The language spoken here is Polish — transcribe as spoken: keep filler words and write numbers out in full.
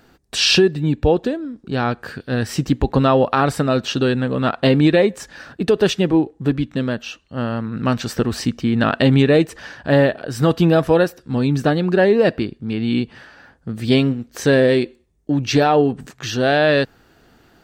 Trzy dni po tym, jak City pokonało Arsenal trzy do jednego na Emirates i to też nie był wybitny mecz Manchesteru City na Emirates. Z Nottingham Forest moim zdaniem grali lepiej. Mieli więcej udziału w grze.